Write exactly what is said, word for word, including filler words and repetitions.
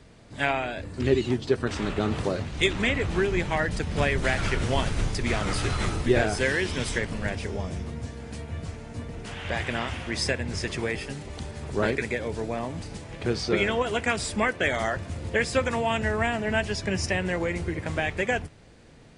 Uh, it made a huge difference in the gunplay. It made it really hard to play Ratchet one, to be honest with you. Because yeah. there is no strafe in Ratchet one. Backing off, resetting the situation. Right. Not going to get overwhelmed. Because, uh, but you know what? Look how smart they are. They're still going to wander around. They're not just going to stand there waiting for you to come back. They got...